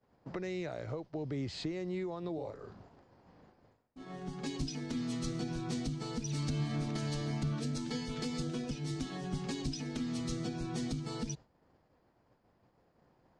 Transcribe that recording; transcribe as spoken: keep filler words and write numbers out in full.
I hope we'll be seeing you on the water.